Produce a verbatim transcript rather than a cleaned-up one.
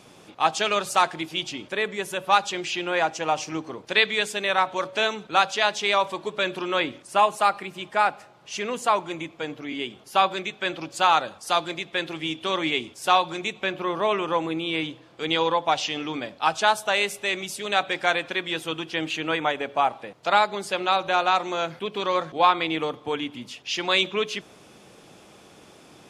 acelor sacrificii, trebuie să facem și noi același lucru. Trebuie să ne raportăm la ceea ce ei au făcut pentru noi. S-au sacrificat și nu s-au gândit pentru ei. S-au gândit pentru țară, s-au gândit pentru viitorul ei, s-au gândit pentru rolul României în Europa și în lume. Aceasta este misiunea pe care trebuie să o ducem și noi mai departe. Trag un semnal de alarmă tuturor oamenilor politici și mă includ și